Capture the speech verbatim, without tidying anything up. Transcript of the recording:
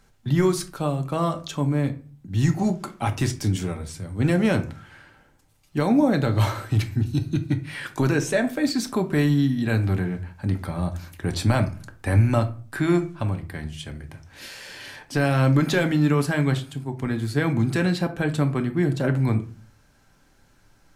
리오스카가 처음에 미국 아티스트인 줄 알았어요. 왜냐면 영어에다가 이름이 거기다 샌프란시스코 베이라는 노래를 하니까. 그렇지만 덴마크 하모니카 연주자입니다. 자, 문자 미니로 사연과 신청곡 보내주세요. 문자는 샵 팔천 번이고요. 짧은 건